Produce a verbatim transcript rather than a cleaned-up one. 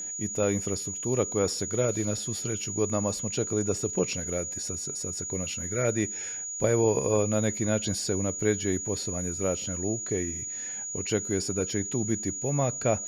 i ta infrastruktura koja se gradi, na svu sreću godinama smo čekali da se počne graditi, sad se, sad se konačno i gradi, pa evo na neki način se unapređuje i poslovanje zračne luke i očekuje se da će i tu biti pomaka.